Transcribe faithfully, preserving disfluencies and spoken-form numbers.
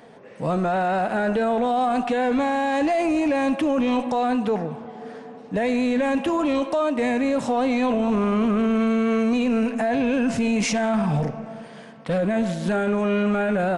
وما أدراك ما ليلة القدر ليلة القدر خير من ألف شهر تنزل الملائكة